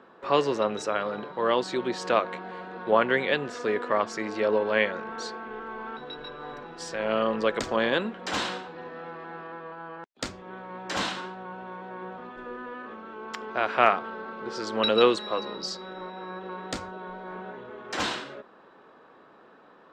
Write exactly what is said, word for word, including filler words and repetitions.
puzzles on this island, or else you'll be stuck, wandering endlessly across these yellow lands. Sounds like a plan? Aha, this is one of those puzzles.